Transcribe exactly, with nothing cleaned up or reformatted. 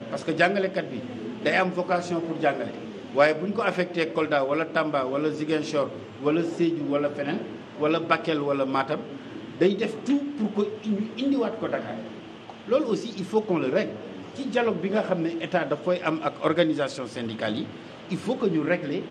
parce que jàngalekat bi day am vocation pour jàngale waaye bu ñu ko affecté Kolda wala Tamba wala Ziguinchor wala Sédhiou wala feneen wala Bakel wala Matam day def tout pour que ñu indiwaat ko Dakar loolu aussi il faut qu'on le règle ci dialogue bi nga xam ne état daf koy am ak organisation syndicale yi il faut que ñu régler